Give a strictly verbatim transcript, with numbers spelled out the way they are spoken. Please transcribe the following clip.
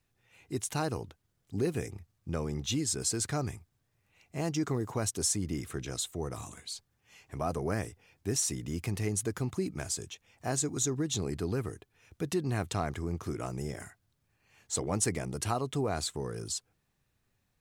It's titled, Living Knowing Jesus is Coming. And you can request a C D for just four dollars. And by the way, this C D contains the complete message as it was originally delivered, but didn't have time to include on the air. So once again, the title to ask for is